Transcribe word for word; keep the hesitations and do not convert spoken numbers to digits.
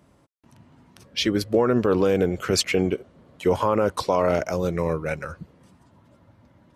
She was born in Berlin and christened Johanna Clara Eleanor Renner.